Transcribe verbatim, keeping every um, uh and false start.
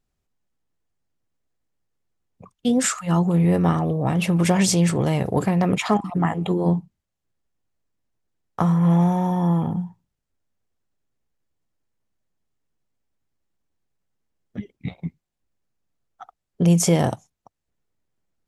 金属摇滚乐嘛，我完全不知道是金属类，我感觉他们唱的还蛮多。哦，理解。